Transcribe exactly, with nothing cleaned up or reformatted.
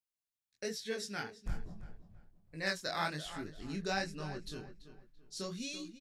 It's just not. And that's the honest truth. And you guys know it too. So he